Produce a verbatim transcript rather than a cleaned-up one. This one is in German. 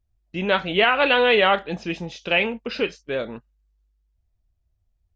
die nach jahrelanger Jagd inzwischen streng beschützt werden.